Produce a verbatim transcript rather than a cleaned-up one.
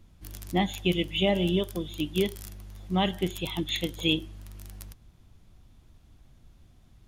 Насгьы рыбжьара иҟоу зегьы хәмаргас иҳамшаӡеит.